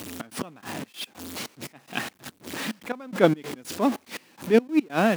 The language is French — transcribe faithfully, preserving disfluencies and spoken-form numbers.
Un fromage. Quand même comique, n'est-ce pas? Mais oui, hein,